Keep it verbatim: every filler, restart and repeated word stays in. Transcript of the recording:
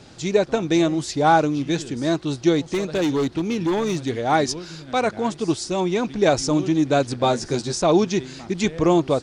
Díria também anunciaram investimentos de oitenta e oito milhões de reais para a construção e ampliação de unidades básicas de saúde e de pronto